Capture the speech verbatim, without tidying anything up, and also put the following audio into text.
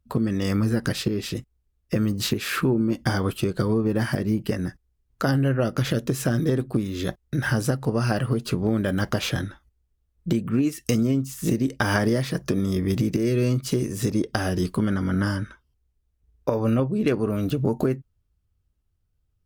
ikumi n'emwe z'akasheeshe emigisha eshuume aha bucweka bubiri ahari igana kandi orwakashatu esande erikwija nihaza kuba hariho ekibunda n'akashana. Degrees enyingi ziri ahari ashatu n'ibiri reero enkye ziri ahari ikumi na munaana. Obu n'obwire burungi bw'okwe